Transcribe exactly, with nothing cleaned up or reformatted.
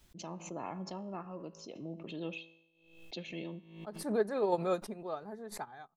姜思达，然后姜思达还有个节目，不是就是就是用啊，这个这个我没有听过，它是啥呀？